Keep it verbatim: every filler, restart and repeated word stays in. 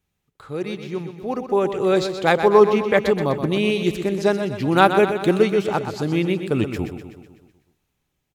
خارج یم پوٗرٕ پٲٹھۍ ٲسۍ ٹائپولوجی پٮ۪ٹھ مبنی یِتھ کٔنۍ زن جوناگڑھ قلعہ یُس اکھ زمینی قلعہ چھُ۔